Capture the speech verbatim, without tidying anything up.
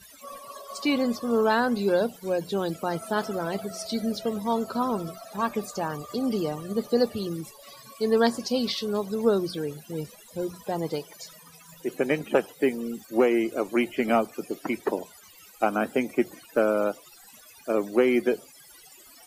Students from around Europe were joined by satellite with students from Hong Kong, Pakistan, India and the Philippines in the recitation of the Rosary with Pope Benedict. It's an interesting way of reaching out to the people, and I think it's uh, a way that